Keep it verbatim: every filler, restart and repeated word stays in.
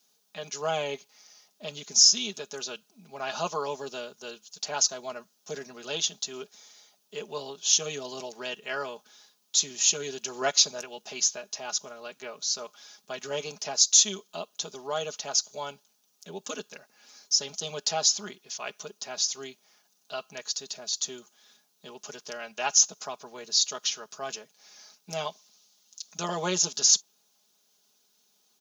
and drag, and you can see that there's a, when I hover over the, the, the task I want to put it in relation to, it will show you a little red arrow to show you the direction that it will paste that task when I let go. So by dragging task two up to the right of task one, it will put it there. Same thing with task three. If I put task three up next to task two, it will put it there, and that's the proper way to structure a project. Now, there are ways of displaying